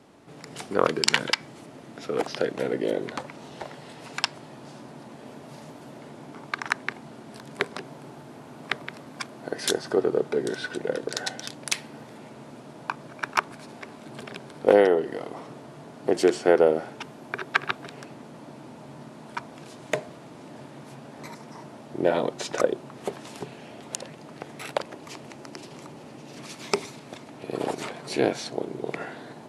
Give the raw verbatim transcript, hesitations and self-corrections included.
No, I did not. So let's tighten that again. Actually, let's go to the bigger screwdriver. There we go. It just had a now it's tight. And just one more.